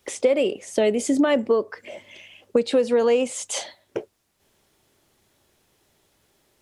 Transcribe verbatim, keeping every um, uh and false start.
Steady. So this is my book, which was released